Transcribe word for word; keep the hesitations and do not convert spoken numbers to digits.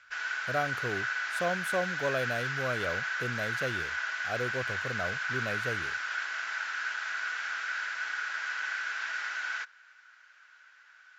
रांखौ सम-सम गलायनाय मुवायाव दोननाय जायो आरो गथ'फोरनाव लुनाय जायो।